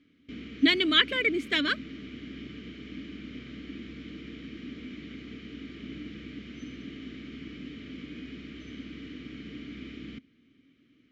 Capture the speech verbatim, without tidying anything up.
నన్ను మాట్లాడనిస్తావా?